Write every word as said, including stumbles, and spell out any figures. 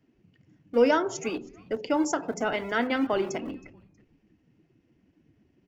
Loyang Street, the Keong Saik Hotel and Nanyang Polytechnic.